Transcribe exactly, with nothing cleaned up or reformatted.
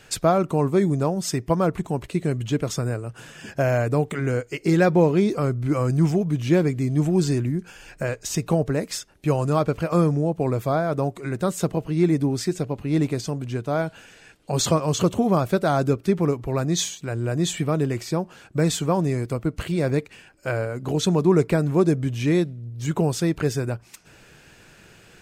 qu'on le veuille ou non, c'est pas mal plus compliqué qu'un budget personnel. Hein. Euh, donc, le, élaborer un, un nouveau budget avec des nouveaux élus, euh, c'est complexe. Puis on a à peu près un mois pour le faire. Donc, le temps de s'approprier les dossiers, de s'approprier les questions budgétaires, on se, on se retrouve en fait à adopter pour, le, pour l'année, l'année suivant l'élection. Bien souvent, on est un peu pris avec, euh, grosso modo, le canevas de budget du conseil précédent.